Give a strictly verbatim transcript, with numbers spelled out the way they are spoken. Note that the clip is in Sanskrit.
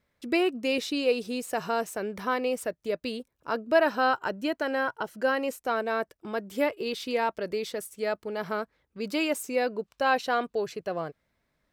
उज्बेक् देशीयैः सह सन्धाने सत्यपि, अक्बरः अद्यतन अऴ्घानिस्तानात् मध्य एशिया प्रदेशस्य पुनः विजयस्य गुप्ताशां पोषितवान्।